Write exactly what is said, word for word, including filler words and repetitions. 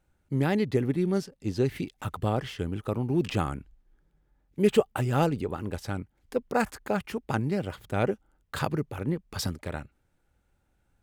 میانہ ڈلیوری منٛز اضٲفی اخبار شٲمل کرن روٗد جان۔ مےٚ چھ عیال یوان گژھان تہٕ پرٛیتھ کانٛہہ چھ پننہ رفتارٕ خبرٕ پرنہ پسند کران۔